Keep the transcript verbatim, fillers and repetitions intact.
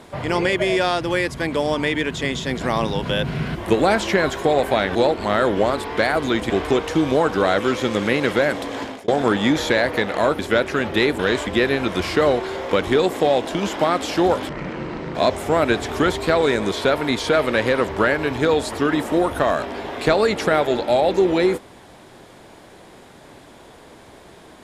You know, maybe uh, the way it's been going, maybe it'll change things around a little bit. The last chance qualifying, Weltmeyer wants badly to put two more drivers in the main event. Former U S A C and A R C veteran Dave Race to get into the show, but he'll fall two spots short. Up front, it's Chris Kelly in the seventy-seven ahead of Brandon Hill's thirty-four car. Kelly traveled all the way